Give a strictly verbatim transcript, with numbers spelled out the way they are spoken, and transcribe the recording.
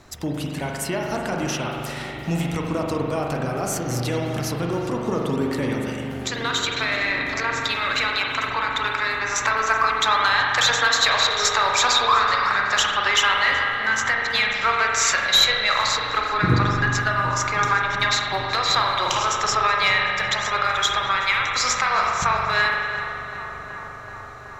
Spółki Trakcja Arkadiusza, mówi prokurator Beata Galas z działu prasowego Prokuratury Krajowej. Czynności w podlaskim pionie Prokuratury Krajowej zostały zakończone. Te szesnaście osób zostało przesłuchanych w charakterze podejrzanych. Następnie wobec siedmiu osób prokurator zdecydował o skierowaniu wniosku do sądu o zastosowanie tymczasowego aresztowania. Pozostałe osoby